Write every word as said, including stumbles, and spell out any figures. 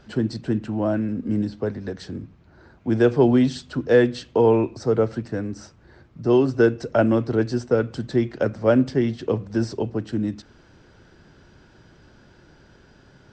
twenty twenty-one municipal election. We therefore wish to urge all South Africans, those that are not registered, to take advantage of this opportunity.